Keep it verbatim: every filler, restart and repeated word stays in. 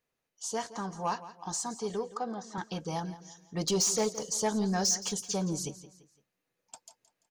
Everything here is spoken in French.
Certains voient, en Saint-Élo comme en Saint-Éderne, le dieu celte Cernunnos christianisé.